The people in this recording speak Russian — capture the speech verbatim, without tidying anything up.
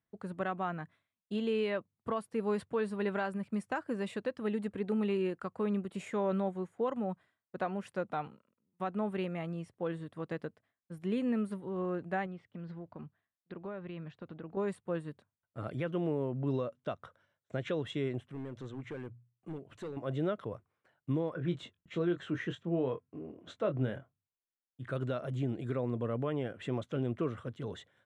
звук из барабана? Или просто его использовали в разных местах, и за счет этого люди придумали какую-нибудь еще новую форму, потому что там в одно время они используют вот этот с длинным, да, низким звуком, в другое время что-то другое используют? Я думаю, было так. Сначала все инструменты звучали, ну, в целом одинаково, но ведь человек – существо стадное, и когда один играл на барабане, всем остальным тоже хотелось